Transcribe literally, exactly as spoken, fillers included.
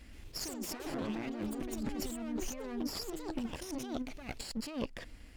Several men and women present an appearance, including Jake.